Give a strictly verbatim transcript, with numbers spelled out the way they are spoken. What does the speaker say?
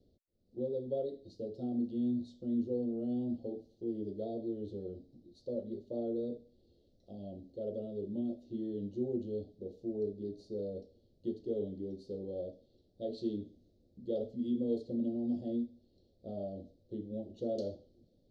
Well, everybody, it's that time again. Spring's rolling around. Hopefully the gobblers are starting to get fired up. Um, got about another month here in Georgia before it gets uh, gets going good. So uh, actually got a few emails coming in on the Hank. Uh, people want to try to